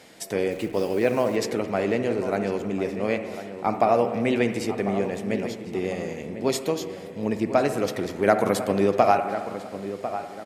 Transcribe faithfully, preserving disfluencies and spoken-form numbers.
este equipo de gobierno, y es que los madrileños desde el año dos mil diecinueve han pagado mil veintisiete millones menos de impuestos municipales de los que les hubiera correspondido pagar.